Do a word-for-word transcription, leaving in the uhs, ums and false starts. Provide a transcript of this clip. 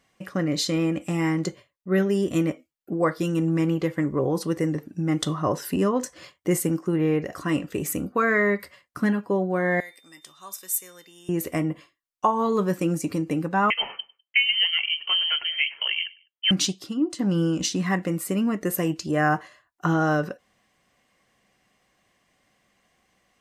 clinician and really in working in many different roles within the mental health field. This included client-facing work, clinical work, mental health facilities, and all of the things you can think about. When she came to me, she had been sitting with this idea of